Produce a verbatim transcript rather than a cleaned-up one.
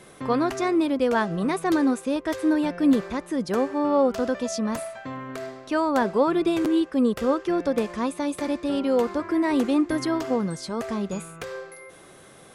このチャンネルでは皆様の生活の役に立つ情報をお届けします。今日はゴールデンウィークに東京都で開催されているお得なイベント情報の紹介です。